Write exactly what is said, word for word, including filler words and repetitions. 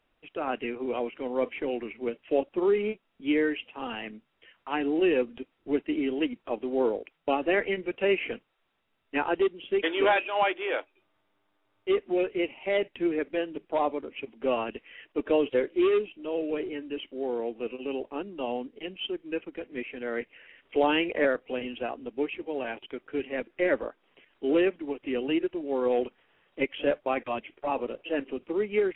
just idea who I was going to rub shoulders with. For three years' time, I lived with the elite of the world by their invitation. Now, I didn't seek. And you had no idea. It was. It had to have been the providence of God, because there is no way in this world that a little unknown, insignificant missionary flying airplanes out in the bush of Alaska could have ever lived with the elite of the world except by God's providence. And for three years'